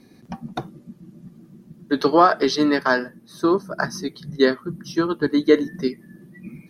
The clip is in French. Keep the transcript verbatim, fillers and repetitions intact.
Le droit est général, sauf à ce qu'il y ait rupture de l'égalité.